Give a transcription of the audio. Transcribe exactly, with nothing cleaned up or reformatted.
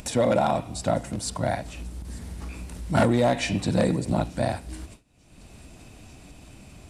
throw it out and start from scratch. My reaction today was not bad.